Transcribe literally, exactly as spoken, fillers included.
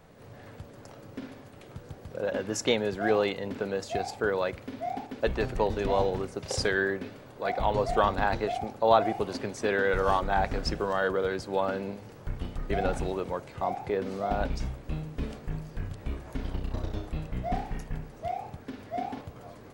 Uh, this game is really infamous just for like a difficulty level that's absurd, like almost ROM hackish. A lot of people just consider it a ROM hack of Super Mario Brothers one, even though it's a little bit more complicated than that.